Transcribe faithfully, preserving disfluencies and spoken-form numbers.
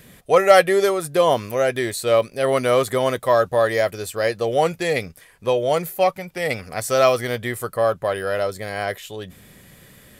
What did I do that was dumb? What did I do? So, everyone knows, going to card party after this, right? The one thing, the one fucking thing I said I was going to do for card party, right? I was going to actually